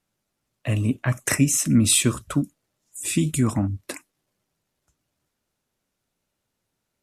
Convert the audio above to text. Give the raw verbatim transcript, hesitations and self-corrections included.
Elle est actrice mais surtout figurante.